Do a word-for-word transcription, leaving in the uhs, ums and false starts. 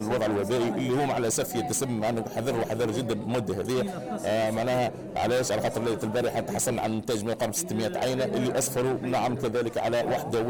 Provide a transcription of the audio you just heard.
الوضع الوبائي اللي هو مع الاسف يتسبب معنا حذر وحذر جدا المده هذه. آه معناها علاش؟ على خاطر ليله البارحه تحصلنا على نتاج ما يقارب ستمائة عينه اللي اسفروا نعم كذلك على واحد